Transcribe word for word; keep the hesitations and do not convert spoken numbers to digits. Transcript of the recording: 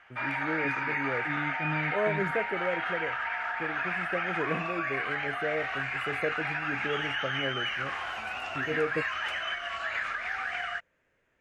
Y oh, me está acordar, claro. Pero entonces estamos hablando de en esta contestación de youtubers españoles, ¿no? Pero